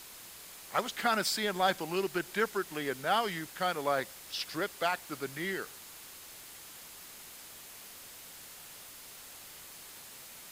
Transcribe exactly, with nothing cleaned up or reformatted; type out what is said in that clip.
I was kind of seeing life a little bit differently, and now you've kind of like stripped back to the near.